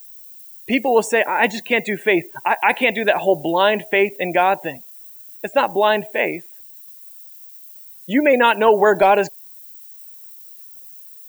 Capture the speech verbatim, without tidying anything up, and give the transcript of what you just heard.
People will say, I just can't do faith. I, I can't do that whole blind faith in God thing. It's not blind faith. You may not know where God is.